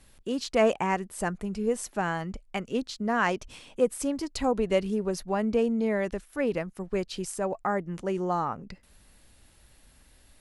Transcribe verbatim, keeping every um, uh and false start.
Each day added something to his fund, and each night it seemed to Toby that he was one day nearer the freedom for which he so ardently longed.